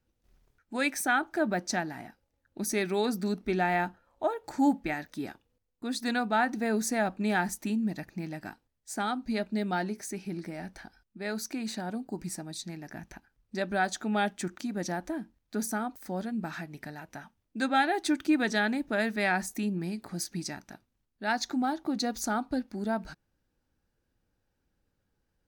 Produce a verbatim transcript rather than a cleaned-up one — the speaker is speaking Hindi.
वो एक सांप का बच्चा लाया, उसे रोज दूध पिलाया और खूब प्यार किया। कुछ दिनों बाद वह उसे अपनी आस्तीन में रखने लगा। सांप भी अपने मालिक से हिल गया था। वह उसके इशारों को भी समझने लगा था। जब राजकुमार चुटकी बजाता तो सांप फौरन बाहर निकल आता। दोबारा चुटकी बजाने पर वह आस्तीन में घुस भी जाता। राजकुमार को जब सांप पर पूरा